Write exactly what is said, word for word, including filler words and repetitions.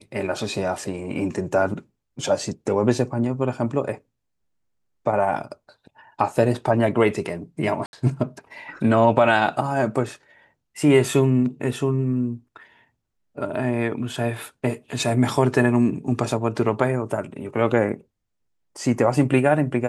en la sociedad y intentar, o sea, si te vuelves español, por ejemplo, es para hacer España great again, digamos. No para, ah, pues sí, es un, es un, eh, o sea, es, es- o sea, es mejor tener un, un pasaporte europeo o tal. Yo creo que si te vas a implicar, implicar